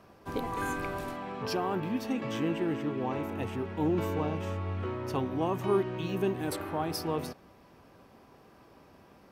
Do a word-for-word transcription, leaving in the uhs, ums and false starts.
Yes. John, do you take Ginger as your wife, as your own flesh, to love her even as Christ loves